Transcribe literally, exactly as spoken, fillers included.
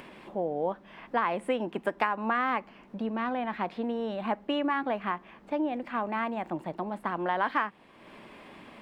โหหลายสิ่งกิจกรรมมากดีมากเลยนะคะที่นี่แฮปปี้มากเลยค่ะถ้างั้นคราวหน้าเนี่ยสงสัยต้องมาซ้ำแล้วล่ะค่ะ